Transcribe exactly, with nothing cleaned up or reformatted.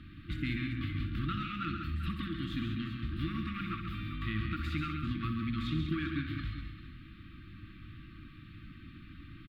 している野田アナウ佐藤敏郎の大人のたまり場、えー、私がこの番組の進行役